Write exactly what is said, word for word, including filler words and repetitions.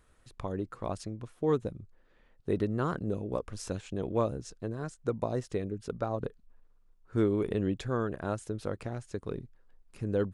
party crossing before them. They did not know what procession it was and asked the bystanders about it, who in return asked them sarcastically, "Can there